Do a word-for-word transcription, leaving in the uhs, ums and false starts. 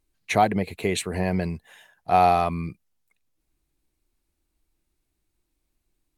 tried to make a case for him. And um,